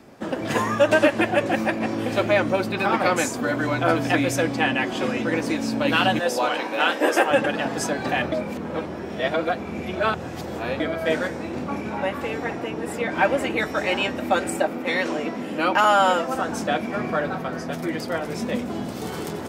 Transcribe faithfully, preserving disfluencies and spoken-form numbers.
So Pam, post it in comments. the comments for everyone to see. Episode ten, actually. We're gonna see it spike. Not on this one. That. Not this one, but episode ten. Oh, yeah, who got? You got? Do you have a favorite? My favorite thing this year? I wasn't here for any of the fun stuff, apparently. No. Nope. Um, fun stuff. You were part of the fun stuff. We just were on the stage.